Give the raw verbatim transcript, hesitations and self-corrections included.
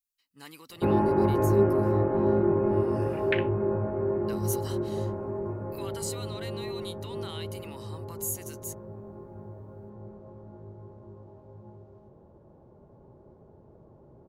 何事にも粘り強く。ああ、そうだ。私はのれんのようにどんな相手にも反発せずつ。